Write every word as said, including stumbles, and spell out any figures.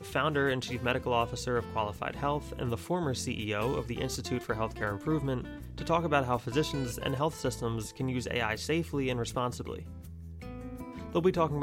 founder and chief medical officer of Qualified Health and the former C E O of the Institute for Healthcare Improvement, to talk about how physicians and health systems can use A I safely and responsibly. They'll be talking